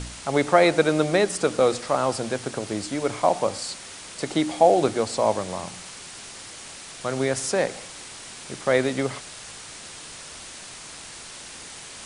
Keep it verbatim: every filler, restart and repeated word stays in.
And we pray that in the midst of those trials and difficulties, you would help us to keep hold of your sovereign love. When we are sick, we pray that you